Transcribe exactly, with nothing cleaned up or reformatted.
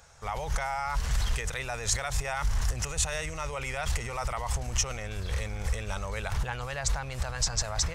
La boca, que trae la desgracia, entonces ahí hay una dualidad que yo la trabajo mucho en, el, en, en la novela. La novela está ambientada en San Sebastián.